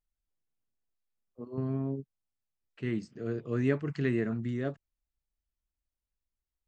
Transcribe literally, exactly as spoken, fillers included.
Ok, o- odia porque le dieron vida.